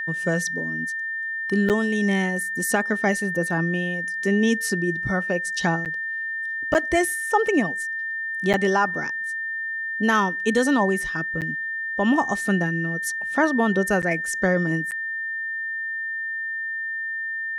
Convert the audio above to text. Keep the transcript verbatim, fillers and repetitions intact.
of firstborns. The loneliness, the sacrifices that are made, the need to be the perfect child. But there's something else. You're the lab rat. Now, it doesn't always happen, but more often than not, firstborn daughters are experiments.